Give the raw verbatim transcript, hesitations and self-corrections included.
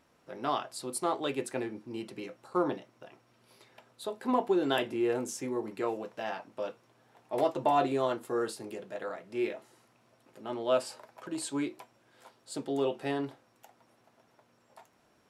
They're not. So it's not like it's going to need to be a permanent thing. So I'll come up with an idea and see where we go with that. But I want the body on first and get a better idea. But nonetheless, pretty sweet. Simple little pin.